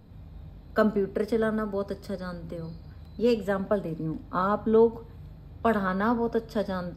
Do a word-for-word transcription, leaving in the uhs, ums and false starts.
Computer चलाना बहुत अच्छा जानते हो, ये एग्जाम्पल दे रही हूँ। आप लोग पढ़ाना बहुत अच्छा जानते